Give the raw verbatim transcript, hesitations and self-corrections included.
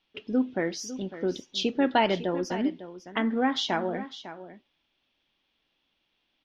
bloopers include "Cheaper by the Dozen" and "Rush Hour".